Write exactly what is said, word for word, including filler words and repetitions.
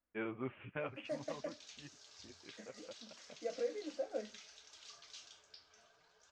Deus do céu, que maluquice. E é proibido até hoje.